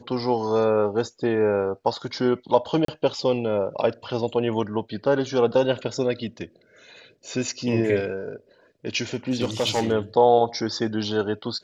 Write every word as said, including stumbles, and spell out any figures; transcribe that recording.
toujours euh, rester euh, parce que tu es la première personne euh, à être présente au niveau de l'hôpital et tu es la dernière personne à quitter. C'est ce qui Ok, est, euh, et tu fais c'est plusieurs tâches en même difficile. temps, tu essaies de gérer tout ce